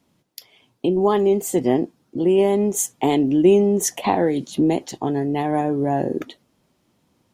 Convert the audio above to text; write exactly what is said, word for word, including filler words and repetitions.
In one incident, Lian's and Lin's carriage met on a narrow road.